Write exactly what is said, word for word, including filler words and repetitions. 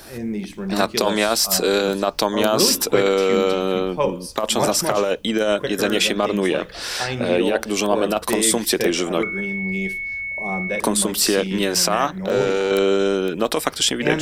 Natomiast, natomiast patrząc na skalę, ile jedzenie się marnuje, jak dużo mamy nadkonsumpcję tej żywności, konsumpcję mięsa, no to faktycznie widać,